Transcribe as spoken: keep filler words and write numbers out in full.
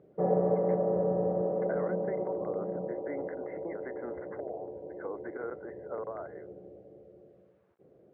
Our unstable Earth is being continuously transformed because the Earth is alive.